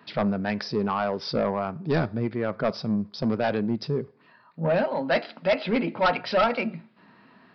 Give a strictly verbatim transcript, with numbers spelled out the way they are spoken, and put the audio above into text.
from the Manxian Isles. So, uh, yeah, maybe I've got some, some of that in me too. Well, that's, that's really quite exciting.